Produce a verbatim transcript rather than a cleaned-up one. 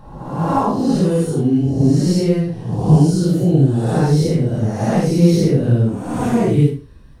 所以我们我们这些同志父母干线的、代接线的，也